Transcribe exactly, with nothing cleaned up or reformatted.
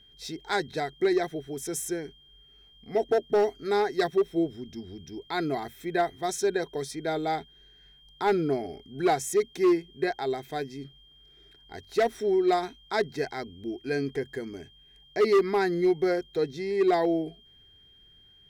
tsi adza kple yaƒoƒo sesẽ. Mɔkpɔkpɔ na yaƒoƒo ʋuduʋudu anɔ afi ɖa va se ɖe kɔsiɖa la anɔ blaasieke ɖe alafa dzi. Atsiaƒu la adze agbo le ŋkeke me eye manyo be tɔdzilawo